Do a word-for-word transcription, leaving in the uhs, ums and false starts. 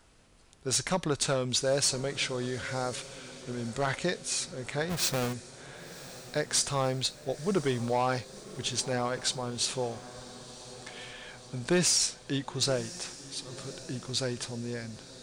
There's a couple of terms there, so make sure you have them in brackets. Okay, so x times what would have been y, which is now x minus four. And this equals eight, so I'll put equals eight on the end.